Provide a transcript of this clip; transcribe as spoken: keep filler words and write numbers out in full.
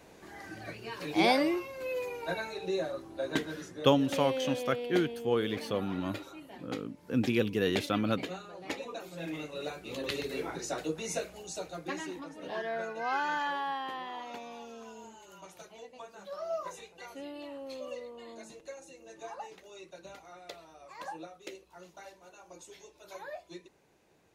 En. De saker som stack ut var ju liksom uh, en del grejer så, men att... Letter Y. Two.